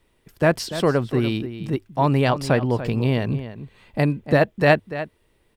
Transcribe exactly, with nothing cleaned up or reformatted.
That's, That's sort of the, the, the on the outside, on the outside looking, looking in, in. And, and that that that